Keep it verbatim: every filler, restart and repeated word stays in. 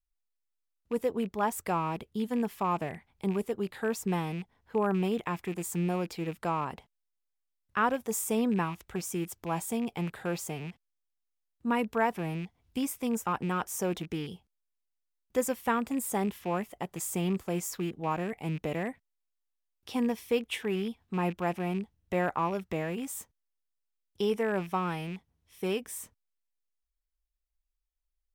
With it we bless God, even the Father, and with it we curse men, who are made after the similitude of God. Out of the same mouth proceeds blessing and cursing. My brethren, these things ought not so to be. Does a fountain send forth at the same place sweet water and bitter? Can the fig tree, my brethren, bear olive berries? Either a vine, figs?